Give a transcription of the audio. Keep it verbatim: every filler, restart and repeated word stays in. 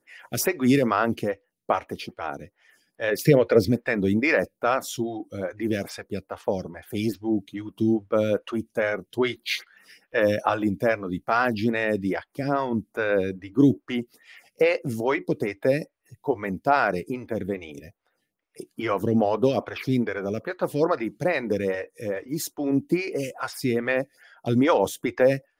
a seguire, ma anche partecipare. Eh, stiamo trasmettendo in diretta su eh, diverse piattaforme, Facebook, YouTube, Twitter, Twitch, eh, all'interno di pagine, di account, eh, di gruppi, e voi potete commentare, intervenire. Io avrò modo, a prescindere dalla piattaforma, di prendere eh, gli spunti e assieme al mio ospite